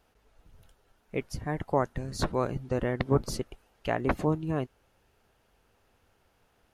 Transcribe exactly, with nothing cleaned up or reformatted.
Its headquarters were in Redwood City, California.